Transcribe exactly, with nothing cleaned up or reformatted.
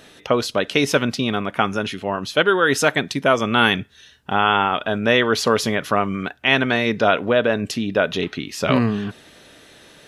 Post by K seventeen on the Kanzenshuu forums, February second, two thousand nine. Uh, and they were sourcing it from anime dot webnt dot j p. So mm.